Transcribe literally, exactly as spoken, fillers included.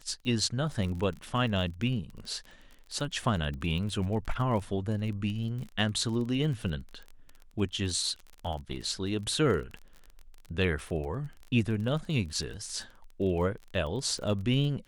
objects is nothing but finite beings. Such finite beings are more powerful than a being absolutely infinite, which is obviously absurd. Therefore, either nothing exists, or else a being